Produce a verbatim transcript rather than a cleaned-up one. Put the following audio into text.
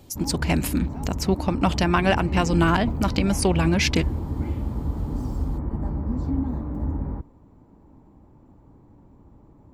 zu kämpfen. Dazu kommt noch der Mangel an Personal, nachdem es so lange still ist.